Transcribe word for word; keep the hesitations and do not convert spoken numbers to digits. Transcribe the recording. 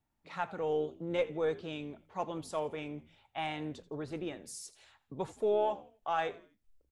capital, networking, problem solving, and resilience. Before I